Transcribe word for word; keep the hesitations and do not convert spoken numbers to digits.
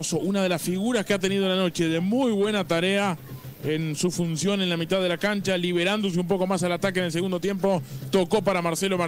Una de las figuras que ha tenido la noche de muy buena tarea en su función en la mitad de la cancha, liberándose un poco más al ataque en el segundo tiempo, tocó para Marcelo Martínez.